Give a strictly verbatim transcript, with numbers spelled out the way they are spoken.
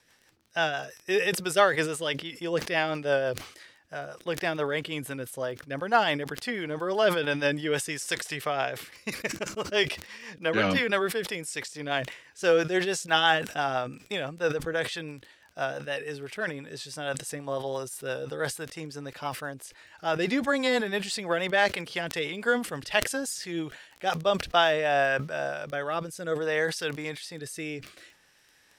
uh, it, it's bizarre because it's like you, you look down the uh, look down the rankings and it's like number nine, number two, number eleven, and then U S C's sixty-five. Like number yeah. two, number fifteen, sixty-nine. So they're just not, um, you know, the, the production uh, that is returning is just not at the same level as the, the rest of the teams in the conference. Uh, they do bring in an interesting running back in Keontae Ingram from Texas, who got bumped by uh, uh, by Robinson over there. So it'd be interesting to see